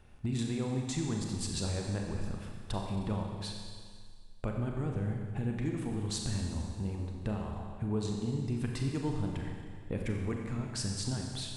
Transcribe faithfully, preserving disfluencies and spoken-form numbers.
These are the only two instances I have met with of talking dogs. But my brother had a beautiful little spaniel named Doll, who was an indefatigable hunter after woodcocks and snipes.